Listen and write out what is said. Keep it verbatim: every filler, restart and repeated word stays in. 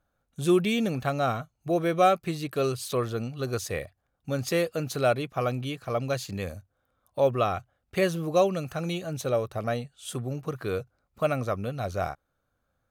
जुदि नोंथाङा बबेबा फिजिकेल स्टरजों लोगोसे मोनसे ओनसोलारि फालांगि खालामगासिनो, अब्ला फेसबुकआव नोंथांनि ओनसोलाव थानाय सुबुंफोरखो फोनांजाबनो नाजा।